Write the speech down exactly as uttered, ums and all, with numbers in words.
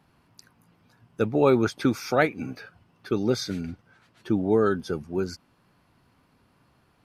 The boy was too frightened to listen to words of wisdom.